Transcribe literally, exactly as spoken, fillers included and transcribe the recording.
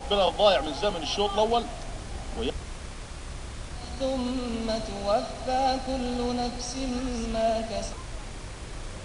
بلا ضايع من زمن الشوط الأول وي... ثم توفى كل نفس ما كسبت